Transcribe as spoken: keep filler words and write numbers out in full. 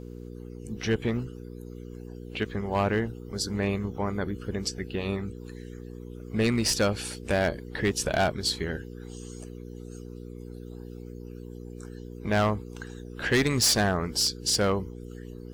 dripping, dripping water was the main one that we put into the game. Mainly stuff that creates the atmosphere. Now, creating sounds. So